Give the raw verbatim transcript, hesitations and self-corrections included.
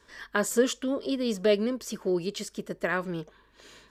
а също и да избегнем психологическите травми.